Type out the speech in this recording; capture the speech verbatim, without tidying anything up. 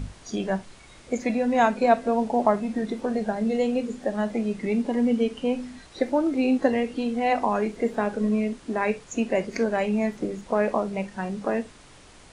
कीजिएगा। इस वीडियो में आगे आप लोगों को और भी ब्यूटीफुल डिज़ाइन मिलेंगे। जिस तरह से ये ग्रीन कलर में देखें, शिफॉन ग्रीन कलर की है और इसके साथ उन्होंने लाइट सी पैचेस लगाई हैं स्लीव्स पर और नेक लाइन पर।